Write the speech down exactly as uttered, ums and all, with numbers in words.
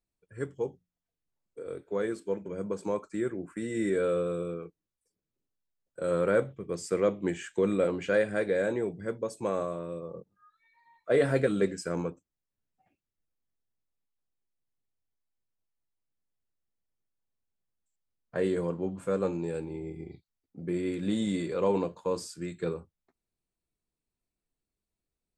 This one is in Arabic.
هيب هوب آه، كويس برضه بحب اسمعه كتير. وفي آه، آه، راب، بس الراب مش كل مش اي حاجه يعني. وبحب اسمع اي حاجه الليجسي عامه. اي هو البوب فعلا يعني بي- ليه رونق خاص بيه كده.